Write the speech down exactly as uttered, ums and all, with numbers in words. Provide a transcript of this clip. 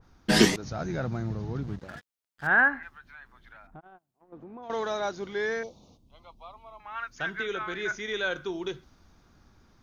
இந்த சாதிகார பையன் கூட ஓடி போயிட்டா. சும்மா ஓட விடாதா சொல்லு. எங்க பரம்பரமான சன் டிவில பெரிய சீரியலா எடுத்து விடு.